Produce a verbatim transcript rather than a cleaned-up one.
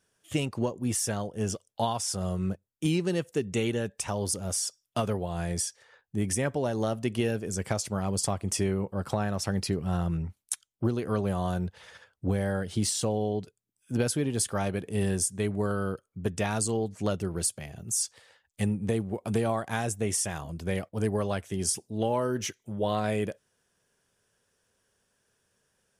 think what we sell is awesome, even if the data tells us otherwise. The example I love to give is a customer I was talking to, or a client I was talking to um, really early on, where he sold, the best way to describe it is they were bedazzled leather wristbands. And they they are as they sound. They they were like these large, wide